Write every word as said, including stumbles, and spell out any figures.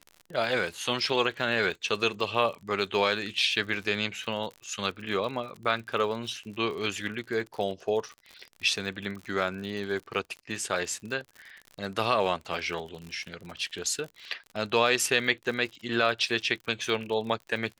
Ya evet, sonuç olarak hani evet, çadır daha böyle doğayla iç içe bir deneyim suna- sunabiliyor ama ben karavanın sunduğu özgürlük ve konfor, işte ne bileyim güvenliği ve pratikliği sayesinde yani daha avantajlı olduğunu düşünüyorum açıkçası. Yani doğayı sevmek demek illa çile çekmek zorunda olmak demek